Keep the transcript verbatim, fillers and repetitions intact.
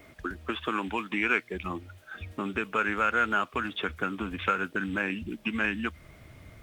Questo non vuol dire che non, non debba arrivare a Napoli cercando di fare del meglio, di meglio